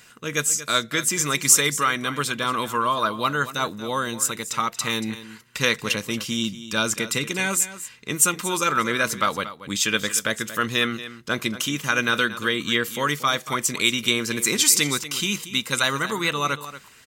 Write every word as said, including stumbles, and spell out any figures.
Like it's a good season, like you say, Brian. Numbers are down overall. I wonder if that warrants like a top ten pick, which I think he does get taken as in some pools. I don't know. Maybe that's about what we should have expected from him. Duncan Keith had another great year, forty-five points in eighty games, and it's interesting with Keith because I remember we had a lot of